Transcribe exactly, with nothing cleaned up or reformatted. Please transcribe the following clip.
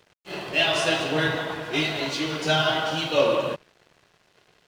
Now set to work. It is your time. Keep over.